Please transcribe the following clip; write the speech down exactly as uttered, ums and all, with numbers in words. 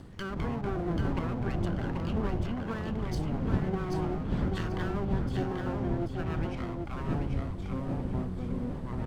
Everyone was corporate talking like you read what you read now. Just now you know for everything, for everything.